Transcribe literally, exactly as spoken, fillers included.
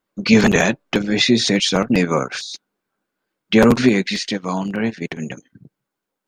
Given that the basis sets are neighbours, there would be exist a boundary between them.